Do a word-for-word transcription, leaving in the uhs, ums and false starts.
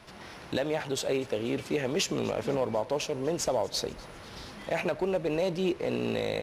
لم يحدث اي تغيير فيها، مش من ألفين وأربعتاشر، من سبعة وتسعين. احنا كنا بالنادي ان